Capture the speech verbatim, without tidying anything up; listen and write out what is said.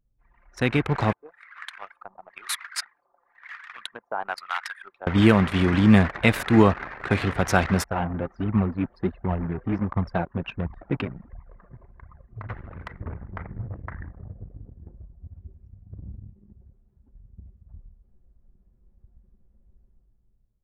Sergei Prokofjew, Wolfgang Amadeus Mozart, und mit seiner Sonate für Klavier und Violine F-Dur, Köchelverzeichnis dreihundertsiebenundsiebzig, wollen wir diesen Konzertmitschnitt beginnen.